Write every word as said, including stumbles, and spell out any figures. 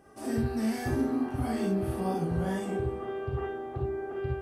And then praying for the rain.